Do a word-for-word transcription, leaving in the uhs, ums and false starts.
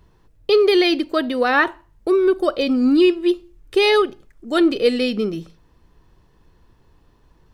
inde leydi Côte d'Ivoire ummi ko e ñiiɓi keewɗi gondi e leydi ndi